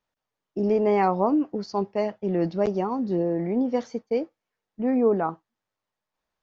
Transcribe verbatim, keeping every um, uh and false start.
Il est né à Rome où son père est le doyen de l'université Loyola.